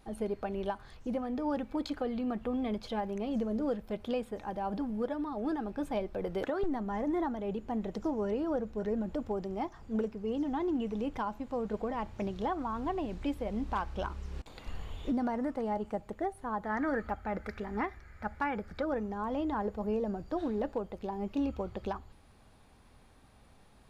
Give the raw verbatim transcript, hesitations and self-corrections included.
சரி பண்ணிடலாம். இது வந்து ஒரு பூச்சிக்கொல்லி மட்டும்னு நினச்சிடாதீங்க, இது வந்து ஒரு ஃபெர்டிலைசர், அதாவது உரமாகவும் நமக்கு செயல்படுது. அப்புறம் இந்த மருந்து நம்ம ரெடி பண்ணுறதுக்கு ஒரே ஒரு பொருள் மட்டும் போதுங்க. உங்களுக்கு வேணும்னா நீங்கள் இதுலேயே காஃபி பவுடர் கூட ஆட் பண்ணிக்கலாம். வாங்க நான் எப்படி செய்யணும்னு பார்க்கலாம். இந்த மருந்து தயாரிக்கிறதுக்கு சாதாரண ஒரு டப்பா எடுத்துக்கலாங்க. டப்பா எடுத்துகிட்டு ஒரு நாலே நாலு புகையில மட்டும் உள்ளே போட்டுக்கலாங்க, கிள்ளி போட்டுக்கலாம்.